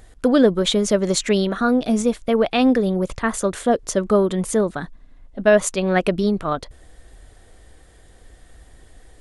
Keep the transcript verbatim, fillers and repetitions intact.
The willow bushes over the stream hung as if they were angling with tasselled floats of gold and silver, bursting like a bean pod.